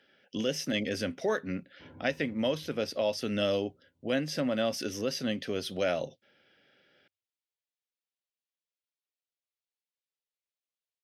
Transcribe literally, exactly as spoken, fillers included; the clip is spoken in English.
listening is important, I think most of us also know when someone else is listening to us well.